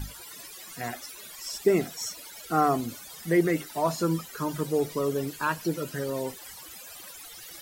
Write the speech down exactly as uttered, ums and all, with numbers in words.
at Stance. Um, they make awesome, comfortable clothing, active apparel,